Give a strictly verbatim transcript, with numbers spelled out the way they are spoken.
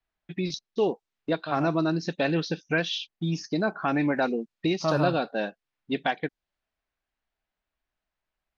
Piece दो, या खाना बनाने से पहले उसे फ्रेश पीस के ना खाने में डालो, टेस्ट हाँ अलग हाँ। आता है। ये पैकेट